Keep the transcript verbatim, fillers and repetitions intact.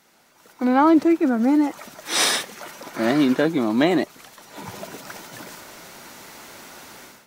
And it only took him a minute. It only took him a minute.